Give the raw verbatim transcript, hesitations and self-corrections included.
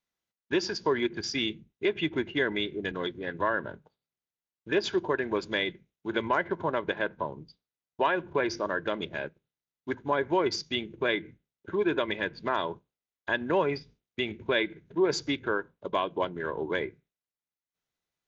This is for you to see if you could hear me in a noisy environment. This recording was made with the microphone of the headphones while placed on our dummy head, with my voice being played through the dummy head's mouth and noise being played through a speaker about one meter away.